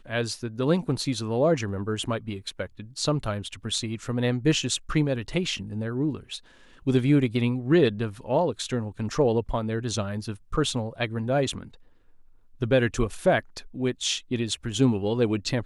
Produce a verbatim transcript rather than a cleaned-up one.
as the delinquencies of the larger members might be expected sometimes to proceed from an ambitious premeditation in their rulers, with a view to getting rid of all external control upon their designs of personal aggrandizement, the better to effect which it is presumable they would temporarily